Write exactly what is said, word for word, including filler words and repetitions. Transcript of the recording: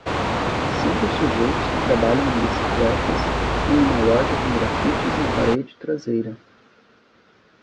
Cinco sujeitos que trabalham em bicicletas em uma loja com grafites na parede traseira.